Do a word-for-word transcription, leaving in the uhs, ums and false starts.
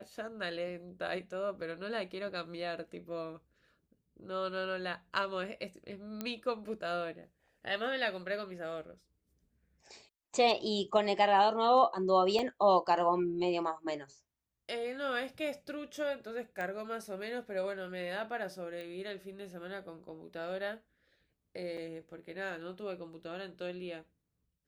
ya anda lenta y todo, pero no la quiero cambiar, tipo, no, no, no, la amo, es, es, es mi computadora. Además me la compré con mis ahorros. Che, ¿y con el cargador nuevo anduvo bien o cargó medio más o menos? Eh, no, es que es trucho, entonces cargó más o menos, pero bueno, me da para sobrevivir el fin de semana con computadora, eh, porque nada, no tuve computadora en todo el día.